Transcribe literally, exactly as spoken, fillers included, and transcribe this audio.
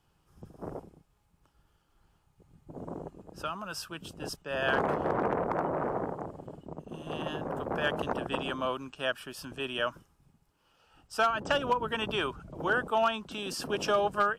So I'm going to switch this back and go back into video mode and capture some video. So I tell you what we're going to do. We're going to switch over